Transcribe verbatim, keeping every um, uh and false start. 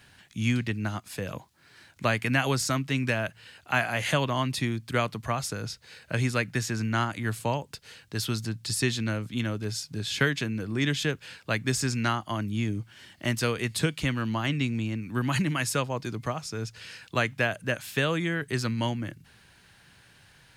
you did not fail. Like, and that was something that I, I held on to throughout the process. Uh, he's like, this is not your fault. This was the decision of, you know, this, this church and the leadership. Like, this is not on you. And so it took him reminding me and reminding myself all through the process, like that, that failure is a moment.